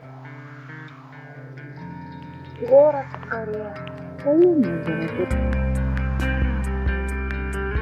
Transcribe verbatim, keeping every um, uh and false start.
Город в горе.